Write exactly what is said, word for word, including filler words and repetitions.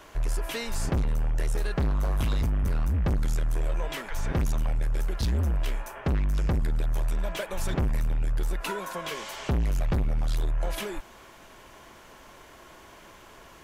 It's a feast. They say the dog on fleek. Percocet fell on me. Somebody that that bitch chill with me. The nigga that fucked in the back don't say nothing. Them niggas a kill for me. Cause I come in my sleep on fleek.